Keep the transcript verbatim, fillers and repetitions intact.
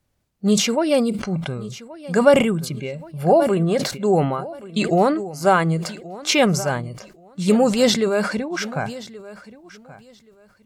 Ничего я не путаю. Говорю тебе, Вовы нет дома, и он занят. Чем занят? Ему вежливая хрюшка?